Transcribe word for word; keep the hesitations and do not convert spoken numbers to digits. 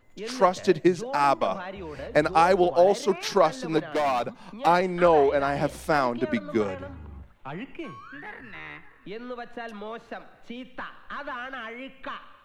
trusted his Abba, and I will also trust in the God I know and I have found to be good.